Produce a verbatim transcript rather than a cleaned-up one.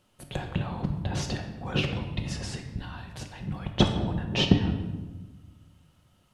Wissenschaftler glauben, dass der Ursprung dieses Signals ein Neutronenstern